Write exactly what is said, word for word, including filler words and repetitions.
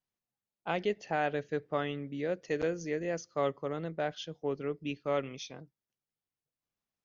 اگه تعرفه پایین بیاد تعداد زیادی از کارکنان بخش خودرو بیکار میشن.